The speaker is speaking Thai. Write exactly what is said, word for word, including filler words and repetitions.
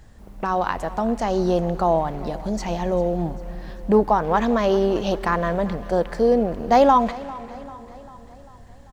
เราอาจจะต้องใจเย็นก่อนอย่าเพิ่งใช้อารมณ์ดูก่อนว่าทำไมเหตุการณ์นั้นมันถึงเกิดขึ้นได้ลอง